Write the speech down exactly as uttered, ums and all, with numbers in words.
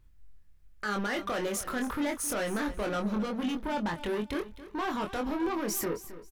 আমাৰ কলেজখন খোলাত ছয় মাহ পলম হ'ব বুলি পোৱা বাতৰিটোত মই হতভম্ব হৈছোঁ।